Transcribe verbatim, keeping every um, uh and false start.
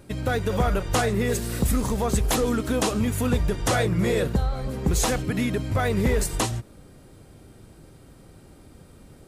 Tijden waar de pijn heerst. Vroeger was ik vrolijker, want nu voel ik de pijn meer. Mijn schepper die de pijn heerst.